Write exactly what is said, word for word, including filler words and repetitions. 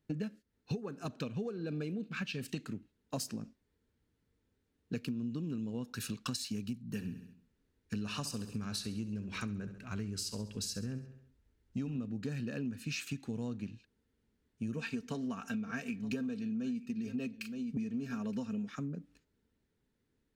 ده هو الأبتر، هو اللي لما يموت محدش هيفتكره أصلا. لكن من ضمن المواقف القاسية جدا اللي حصلت مع سيدنا محمد عليه الصلاة والسلام يوم ما أبو جهل قال مفيش فيكو راجل يروح يطلع أمعاء الجمل الميت اللي هناك ويرميها على ظهر محمد.